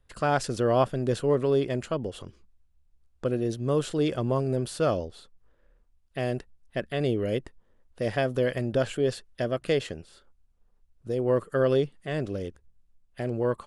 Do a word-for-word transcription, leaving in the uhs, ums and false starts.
Classes are often disorderly and troublesome, but it is mostly among themselves, and, at any rate, they have their industrious avocations. They work early and late, and work